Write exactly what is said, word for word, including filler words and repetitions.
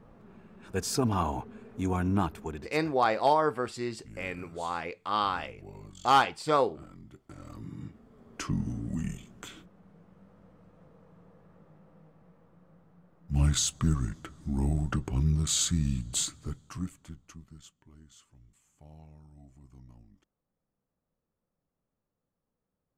That somehow you are not what it is. N Y R versus yes, N Y I. Alright, so. And am too weak. My spirit rode upon the seeds that drifted to this place from far over the mountain.